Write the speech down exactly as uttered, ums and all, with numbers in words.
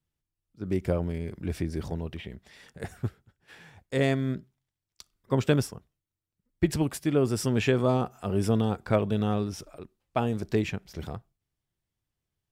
זה בעיקר לפי זיכרונות אישיים. מקום שתים עשרה. פיטסבורג סטילרס עשרים ושבע, אריזונה קרדינלס אלפיים ותשע, סליחה.